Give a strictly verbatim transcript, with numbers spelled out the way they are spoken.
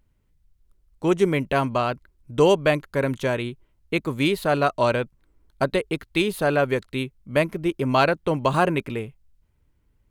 ਕੁਝ ਮਿੰਟਾਂ ਬਾਅਦ ਦੋ ਬੈਂਕ ਕਰਮਚਾਰੀ, ਇੱਕ ਵੀਹ ਸਾਲਾ ਔਰਤ ਅਤੇ ਇੱਕ ਤੀਹ ਸਾਲਾ ਵਿਅਕਤੀ ਬੈਂਕ ਦੀ ਇਮਾਰਤ ਤੋਂ ਬਾਹਰ ਨਿਕਲੇ।